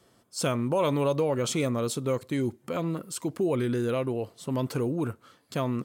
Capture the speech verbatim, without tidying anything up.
Sen bara några dagar senare så dök det upp en Scopoli-lira då som man tror kan